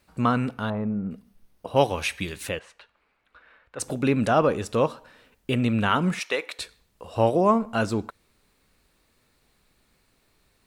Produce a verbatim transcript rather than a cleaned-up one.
man ein Horrorspiel fest. Das Problem dabei ist doch, in dem Namen steckt Horror, also